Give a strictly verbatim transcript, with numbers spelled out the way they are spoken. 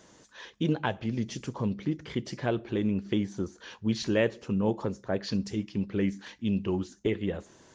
inability to complete critical planning phases, which led to no construction taking place in those areas.